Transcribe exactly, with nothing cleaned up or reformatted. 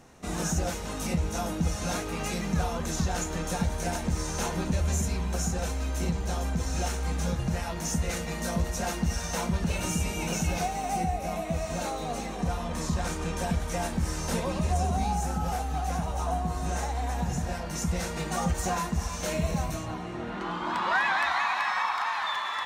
myself getting off the block and getting all the shots that I got. I would never see myself getting off the block and look now and standing on top. I would never see myself getting off the block and getting all the shots that I got. Maybe there's a reason why we got off the block, cause now we standing on top.